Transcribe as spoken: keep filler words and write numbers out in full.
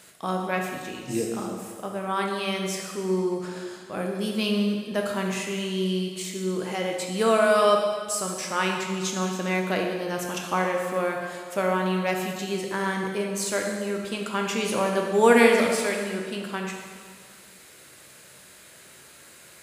of refugees, yes. of, of Iranians who are leaving the country to headed to Europe, some trying to reach North America, even though that's much harder for, for Iranian refugees, and in certain European countries or on the borders of certain European countries.